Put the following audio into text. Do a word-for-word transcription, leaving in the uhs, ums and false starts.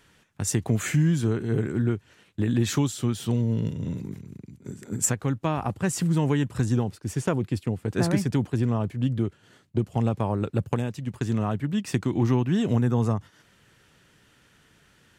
assez confuse. Euh, le, les, les choses se sont... ça colle pas. Après, si vous envoyez le président, parce que c'est ça votre question en fait, est-ce ah que oui. c'était au président de la République de, de prendre la parole ? La problématique du président de la République, c'est qu'aujourd'hui, on est dans un...